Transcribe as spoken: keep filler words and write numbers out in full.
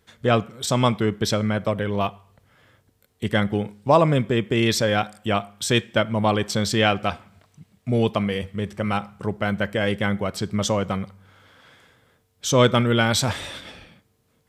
vielä samantyyppisellä metodilla ikään kuin valmiimpia biisejä, ja sitten mä valitsen sieltä muutamia, mitkä mä rupean tekemään ikään kuin, että sitten mä soitan, soitan yleensä